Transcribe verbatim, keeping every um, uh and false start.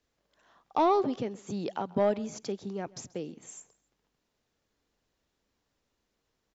All we can see are bodies taking up space.